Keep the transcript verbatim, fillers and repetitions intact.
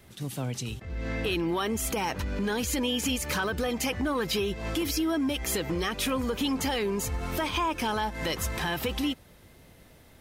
Authority. In one step, Nice and Easy's Colour Blend technology gives you a mix of natural-looking tones for hair colour that's perfectly